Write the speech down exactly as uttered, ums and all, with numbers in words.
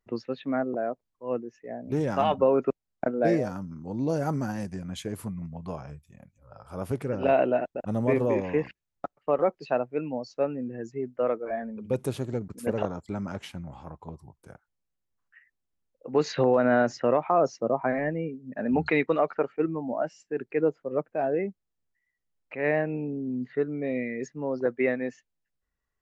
توصلش معايا للعياط خالص، ليه يعني يا صعب عم؟ أوي توصل معايا ليه يا للعياط. عم؟ والله يا عم عادي، انا شايفه ان الموضوع عادي يعني. على فكرة لا لا لا، انا ب... ب... في مرة. ما اتفرجتش على فيلم وصلني لهذه الدرجة يعني من انت شكلك من بتتفرج على الحب. افلام اكشن وحركات وبتاع. بص، هو أنا الصراحة الصراحة يعني يعني مم. ممكن يكون أكتر فيلم مؤثر كده اتفرجت عليه كان فيلم اسمه ذا بيانيست.